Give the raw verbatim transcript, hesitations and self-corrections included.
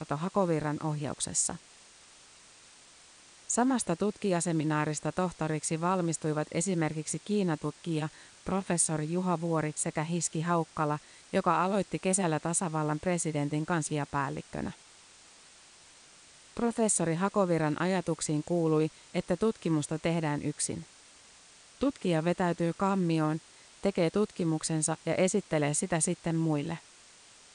Hakovirran ohjauksessa. Samasta tutkijaseminaarista tohtoriksi valmistuivat esimerkiksi Kiina-tutkija professori Juha Vuori sekä Hiski Haukkala, joka aloitti kesällä tasavallan presidentin kansliapäällikkönä. Professori Hakovirran ajatuksiin kuului, että tutkimusta tehdään yksin. Tutkija vetäytyy kammioon, tekee tutkimuksensa ja esittelee sitä sitten muille.